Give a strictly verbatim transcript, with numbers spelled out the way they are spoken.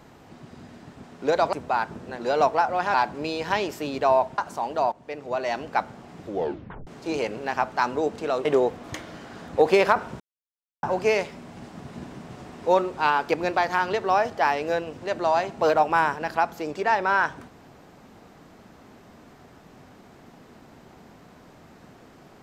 เหลือดอกละสิบบาทนะเหลือดอกละร้อยห้าบาทมีให้สี่ดอกสองดอกเป็นหัวแหลมกับหัวที่เห็นนะครับตามรูปที่เราให้ดูโอเคครับโอเคโอนอ่าเก็บเงินปลายทางเรียบร้อยจ่ายเงินเรียบร้อยเปิดออกมานะครับสิ่งที่ได้มา